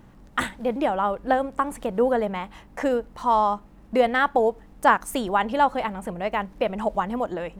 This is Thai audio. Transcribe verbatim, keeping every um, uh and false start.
อ่ะเดี๋ยวเดี๋ยวเราเริ่มตั้งสเกจดูกันเลยไหมคือพอเดือนหน้าปุ๊บจากสี่วันที่เราเคยอ่านหนังสือมาด้วยกันเปลี่ยนเป็นหกวันให้หมดเลย